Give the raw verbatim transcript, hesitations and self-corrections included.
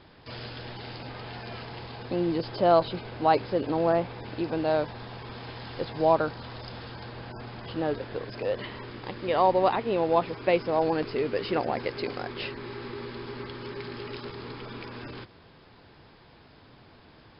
You can just tell she likes it in a way, even though it's water. She knows it feels good. I can get all the way, I can even wash her face if I wanted to, but she don't like it too much.